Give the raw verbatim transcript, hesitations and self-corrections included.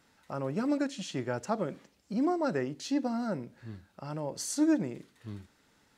あの山口氏が多分今まで一番、うん、あのすぐに、うん、